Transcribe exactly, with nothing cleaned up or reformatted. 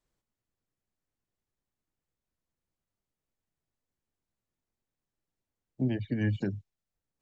Dici, dici.